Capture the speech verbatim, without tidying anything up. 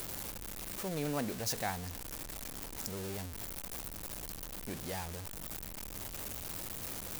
พรุ่งนี้มันวันหยุดราชการนะรู้หรือยังหยุดยาวเลย